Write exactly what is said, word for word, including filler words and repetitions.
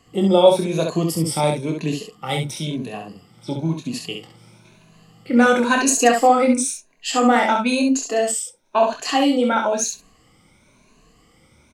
im Laufe dieser kurzen Zeit wirklich ein Team werden, so gut wie es geht. Genau, du hattest ja vorhin schon mal erwähnt, dass auch Teilnehmer aus